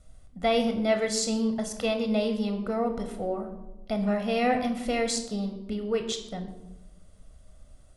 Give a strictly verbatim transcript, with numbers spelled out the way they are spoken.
They had never seen a Scandinavian girl before, and her hair and fair skin bewitched them.